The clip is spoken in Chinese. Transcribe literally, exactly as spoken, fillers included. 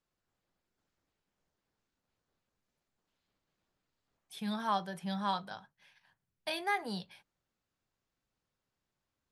挺好的，挺好的。哎，那你